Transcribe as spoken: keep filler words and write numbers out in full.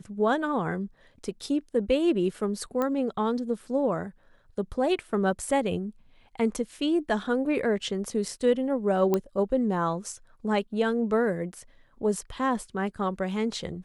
with one arm to keep the baby from squirming onto the floor, the plate from upsetting, and to feed the hungry urchins who stood in a row with open mouths, like young birds, was past my comprehension.